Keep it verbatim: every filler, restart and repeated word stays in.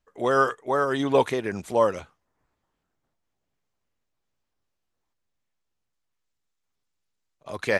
Where where are you located in Florida? Okay.